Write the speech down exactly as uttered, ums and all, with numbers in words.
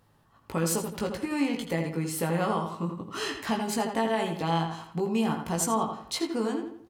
벌써부터 토요일 기다리고 있어요. 간호사 딸아이가 몸이 아파서 최근